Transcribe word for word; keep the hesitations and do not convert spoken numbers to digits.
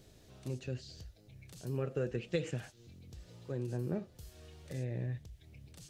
muchos han muerto de tristeza, cuentan, ¿no? Eh,